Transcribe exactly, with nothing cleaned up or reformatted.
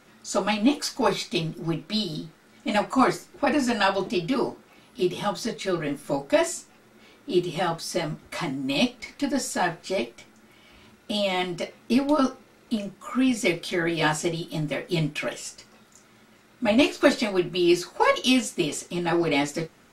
So my next question would be, and of course, what does a novelty do? It helps the children focus, it helps them connect to the subject, and it will increase their curiosity and their interest. My next question would be is, what is this? And I would ask the